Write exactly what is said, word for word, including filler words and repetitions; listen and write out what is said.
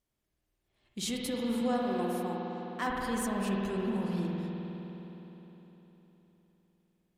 Je te revois, mon enfant, à présent je peux mourir.